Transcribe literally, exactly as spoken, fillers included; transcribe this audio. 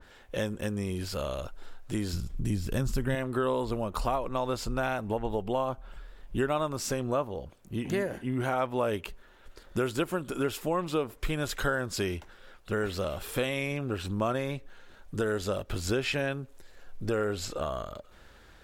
and and these uh, these these Instagram girls and want clout and all this and that and blah blah blah blah. You're not on the same level. You, yeah. You, you have like there's different there's forms of penis currency. There's uh, fame. There's money. There's a uh, position. There's uh,